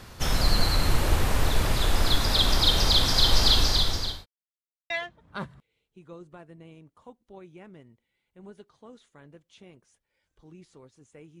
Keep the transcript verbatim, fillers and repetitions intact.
He goes by the name Coke Boy Yemen and was a close friend of Chinks. Police sources say he